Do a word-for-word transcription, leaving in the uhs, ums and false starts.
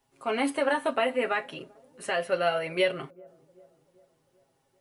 Con este brazo parece Bucky, o sea, el soldado de invierno.